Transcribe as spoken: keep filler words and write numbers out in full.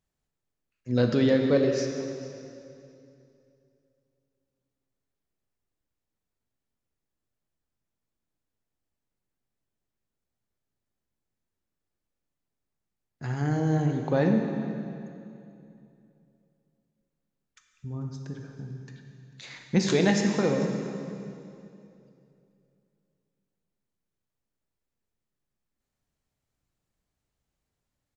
¿La tuya cuál es? Ah, ¿y cuál? Monster Hunter. Me suena ese juego.